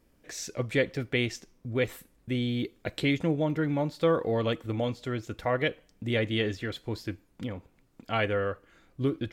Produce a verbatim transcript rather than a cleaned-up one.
objective based with the occasional wandering monster, or like the monster is the target. The idea is you're supposed to, you know, either loot the